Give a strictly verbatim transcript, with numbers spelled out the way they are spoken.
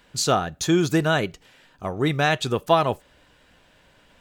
Side Tuesday night, a rematch of the Final